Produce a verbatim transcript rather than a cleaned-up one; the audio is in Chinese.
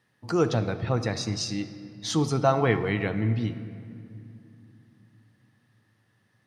各站的票价信息，数字单位为人民币。